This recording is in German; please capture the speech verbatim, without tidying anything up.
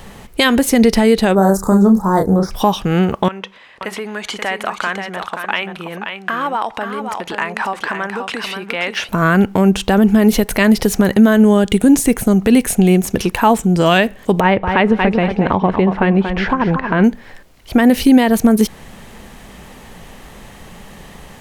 ja ein bisschen detaillierter über das Konsumverhalten gesprochen und deswegen möchte ich da jetzt auch gar nicht mehr drauf eingehen. Aber auch beim Lebensmitteleinkauf kann man wirklich viel Geld sparen und damit meine ich jetzt gar nicht, dass man immer nur die günstigsten und billigsten Lebensmittel kaufen soll, wobei Preise vergleichen auch auf jeden Fall nicht schaden kann. Ich meine vielmehr, dass man sich